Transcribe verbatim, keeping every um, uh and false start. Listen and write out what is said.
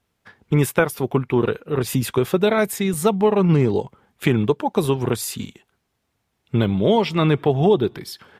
Міністерство культури Російської Федерації заборонило фільм до показу в Росії. Не можна не погодитись,